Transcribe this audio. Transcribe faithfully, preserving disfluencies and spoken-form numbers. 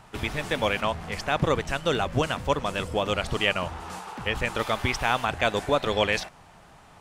Vicente Moreno está aprovechando la buena forma del jugador asturiano. El centrocampista ha marcado cuatro goles